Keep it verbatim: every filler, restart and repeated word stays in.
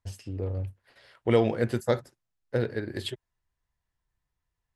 بس ال- ولو انت اتفرجت،